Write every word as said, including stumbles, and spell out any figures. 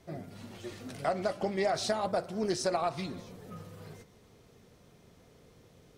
أنكم يا شعب تونس العظيم